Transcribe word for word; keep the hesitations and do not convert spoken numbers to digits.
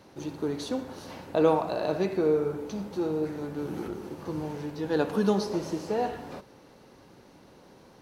de collection. Alors, avec euh, toute euh, le, le, comment je dirais, la prudence nécessaire,